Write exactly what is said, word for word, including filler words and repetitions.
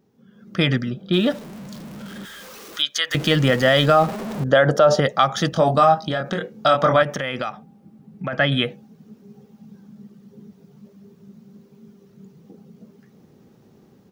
फीडबली, ठीक है। पीछे धकेल दिया जाएगा, दृढ़ता से आकर्षित होगा या फिर अप्रवाहित रहेगा, बताइए।